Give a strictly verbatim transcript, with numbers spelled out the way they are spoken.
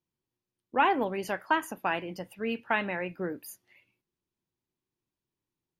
Rivalries are classified into three primary groups.